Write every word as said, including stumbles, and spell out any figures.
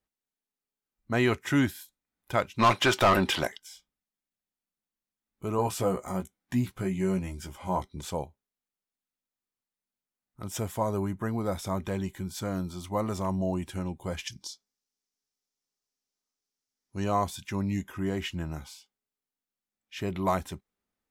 May your truth touch not just our intellects, but also our deeper yearnings of heart and soul. And so, Father, we bring with us our daily concerns as well as our more eternal questions. We ask that your new creation in us shed light